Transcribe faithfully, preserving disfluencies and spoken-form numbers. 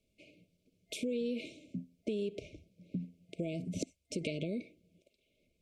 Three deep breaths together.